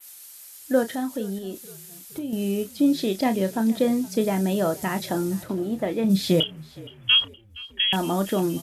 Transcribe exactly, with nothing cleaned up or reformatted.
洛川会议对于军事战略方针虽然没有达成统一的认识，某种